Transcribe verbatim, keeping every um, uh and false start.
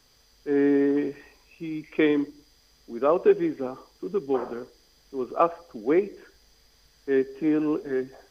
uh, he came without a visa to the border. He was asked to wait uh, till uh,